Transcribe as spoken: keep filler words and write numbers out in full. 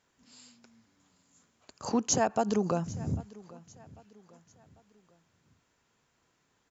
худшая подруга